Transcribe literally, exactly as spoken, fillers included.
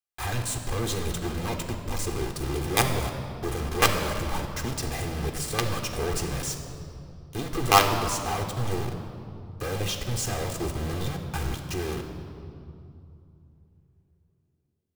And supposing it would not be possible to live longer with a brother who had treated him with so much haughtiness, he provided a stout mule, furnished himself with money and jewel,